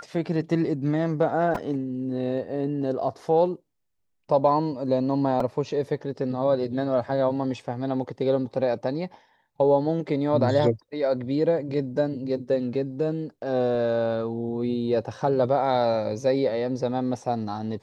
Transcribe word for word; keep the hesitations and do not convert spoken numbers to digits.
فكرة الإدمان بقى إن إن الأطفال طبعا لأنهم ما يعرفوش إيه فكرة إن هو الإدمان ولا حاجة، هم مش فاهمينها، ممكن تجي لهم بطريقة تانية. هو ممكن يقعد عليها بالظبط. بطريقة كبيرة جدا جدا جدا، آه ويتخلى بقى زي أيام زمان مثلا عن